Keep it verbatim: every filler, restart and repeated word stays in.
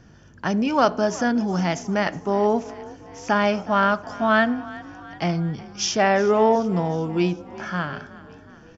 I knew a person who has met both Sai Hua Kuan and Cheryl Noronha.